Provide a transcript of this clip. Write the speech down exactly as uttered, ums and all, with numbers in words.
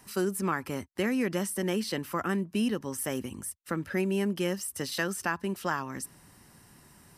Foods Market. They're your destination for unbeatable savings, from premium gifts to show-stopping flowers.